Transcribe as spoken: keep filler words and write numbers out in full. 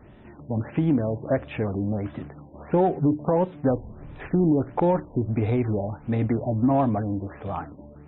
when females actually mated. So we thought that female courtship behavior may be abnormal in this line.